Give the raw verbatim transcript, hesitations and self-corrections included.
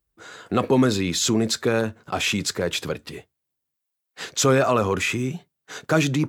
Na pomezí sunnické a šítské čtvrti. Co je ale horší? Každý